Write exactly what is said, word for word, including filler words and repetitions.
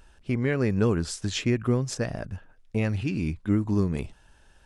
He merely noticed that she had grown sad, and he grew gloomy.